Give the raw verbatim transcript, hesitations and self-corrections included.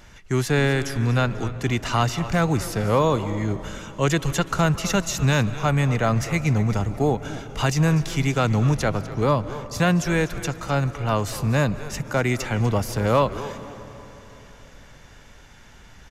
요새 주문한 옷들이 다 실패하고 있어요. 유유. 어제 도착한 티셔츠는 화면이랑 색이 너무 다르고 바지는 길이가 너무 작았고요. 지난주에 도착한 블라우스는 색깔이 잘못 왔어요.